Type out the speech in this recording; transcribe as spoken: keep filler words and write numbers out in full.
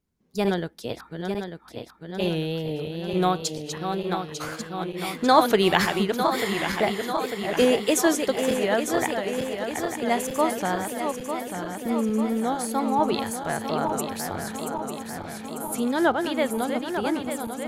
Ya no lo quiero, ya no lo quiero. Eh, no, chicha, no, no, no, no, no, Frida, no, Frida, no, Frida. Eh, eso es toxicidad. Eso es las cosas no son obvias para todas las personas. Si no lo pides, no lo pides.